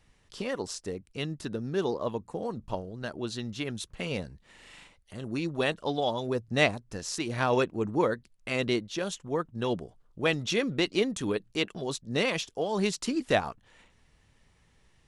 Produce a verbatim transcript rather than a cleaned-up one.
candlestick into the middle of a corn pone that was in Jim's pan. And we went along with Nat to see how it would work, and it just worked noble. When Jim bit into it, it almost gnashed all his teeth out.